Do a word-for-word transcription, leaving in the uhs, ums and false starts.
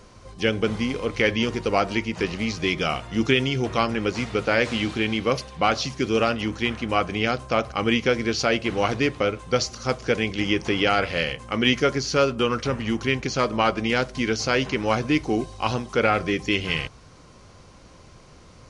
जंगबंदी और कैदियों के तबादले की तजवीज देगा। यूक्रेनी हुकाम ने मजीद बताया कि यूक्रेनी वफ्द बातचीत के दौरान यूक्रेन की मादनियात तक अमेरिका की रसाई के मुआहदे पर दस्तखत करने के लिए तैयार है। अमेरिका के सदर डोनाल्ड ट्रंप यूक्रेन के साथ मादनियात की रसाई के मुआहदे को अहम करार देते हैं।